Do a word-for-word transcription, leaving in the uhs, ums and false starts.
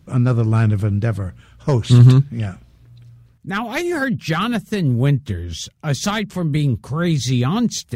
Another Line of Endeavor host. Mm-hmm. Yeah. Now, I heard Jonathan Winters, aside from being crazy on stage,